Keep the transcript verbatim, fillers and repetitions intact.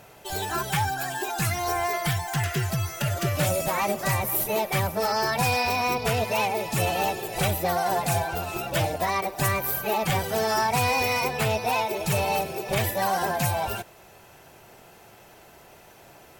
دلبر قصد بخوره میده که بزاره دلبر قصد بخوره میده که بزاره